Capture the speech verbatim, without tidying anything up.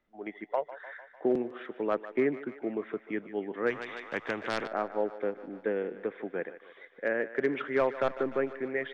municipal, com um chocolate quente, com uma fatia de bolo rei, a cantar à volta da, da fogueira. Uh, queremos realçar também que neste